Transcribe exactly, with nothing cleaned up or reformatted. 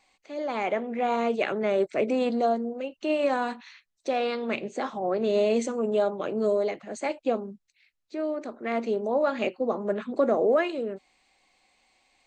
Thế là đâm ra dạo này phải đi lên mấy cái ờ, trang mạng xã hội nè, xong rồi nhờ mọi người làm khảo sát giùm. Chứ thật ra thì mối quan hệ của bọn mình không có đủ ấy.